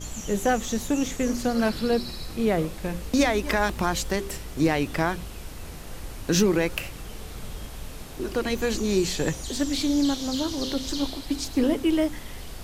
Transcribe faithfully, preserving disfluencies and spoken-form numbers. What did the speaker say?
Zawsze sól święcona, chleb i jajka. Jajka, pasztet, jajka, żurek. No to najważniejsze. Żeby się nie marnowało, to trzeba kupić tyle, ile